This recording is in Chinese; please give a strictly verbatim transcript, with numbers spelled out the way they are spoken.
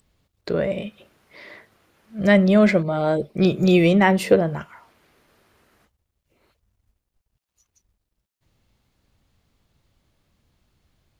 对，那你有什么？你你云南去了哪儿？